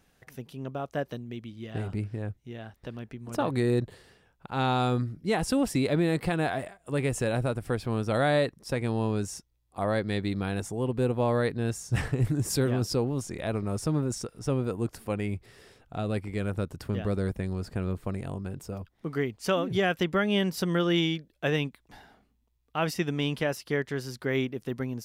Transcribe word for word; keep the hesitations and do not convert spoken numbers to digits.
thinking about that, then maybe yeah, maybe yeah, yeah, that might be more. It's all good. Um, yeah, so we'll see. I mean, I kind of, I, like I said, I thought the first one was all right. Second one was all right, maybe minus a little bit of all rightness. And the third yeah. one, so we'll see. I don't know. Some of it, some of it looked funny. Uh, like again, I thought the twin yeah. brother thing was kind of a funny element. So agreed. So yeah. yeah, if they bring in some really, I think, obviously the main cast of characters is great. If they bring in